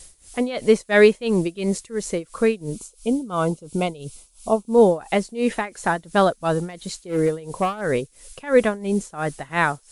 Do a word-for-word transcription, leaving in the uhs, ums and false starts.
And yet this very thing begins to receive credence in the minds of many of more as new facts are developed by the magisterial inquiry carried on inside the House.